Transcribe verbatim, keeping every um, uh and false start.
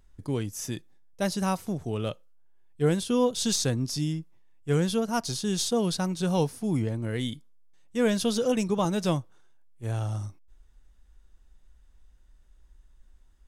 过一次，但是他复活了。有人说是神迹，有人说他只是受伤之后复原而已，也有人说是恶灵古堡那种呀。